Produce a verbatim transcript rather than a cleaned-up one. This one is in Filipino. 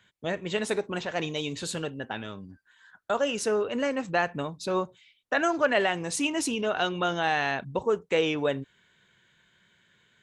medyo nasagot mo na siya kanina yung susunod na tanong. Okay, so in line of that, no? So, tanong ko na lang, no, sino-sino ang mga bukod kay Juan